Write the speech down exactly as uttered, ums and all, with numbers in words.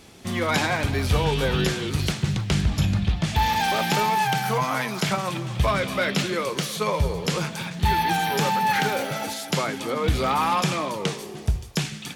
Your hand is all there is, but those coins can't buy back your soul. You'll be forever cursed by those I know.